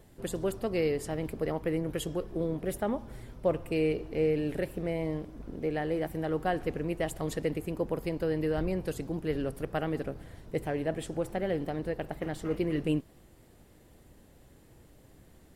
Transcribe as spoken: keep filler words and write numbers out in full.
Presupuesto que saben que podíamos pedir un, un préstamo porque el régimen de la ley de Hacienda Local te permite hasta un setenta y cinco por ciento de endeudamiento si cumples los tres parámetros de estabilidad presupuestaria. El Ayuntamiento de Cartagena solo tiene el veinte por ciento.